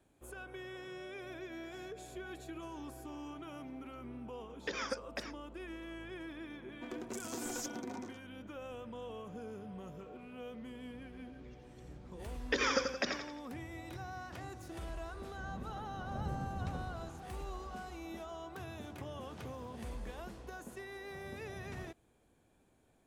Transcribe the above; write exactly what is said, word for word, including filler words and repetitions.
Şükür olsun ömrüm başa tatmadı. Gördüm bir de mahı mehremi. Onu hile etmerem navaz. Bu eyyam-ı pak o mukaddesi.